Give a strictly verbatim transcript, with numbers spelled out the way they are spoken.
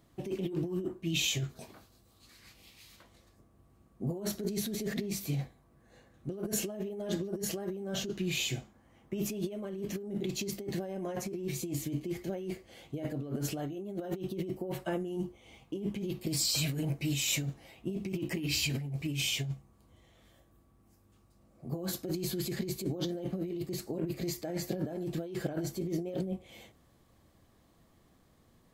любую пищу. Господи Иисусе Христе, благослови наш, благослови нашу пищу. Питие молитвами пречистой Твоей Матери и всей святых Твоих, яко благословенен во веки веков. Аминь. И перекрещиваем пищу, и перекрещиваем пищу. Господи Иисусе Христе, Боже, най по великой скорби Христа и страданий Твоих, радости безмерной,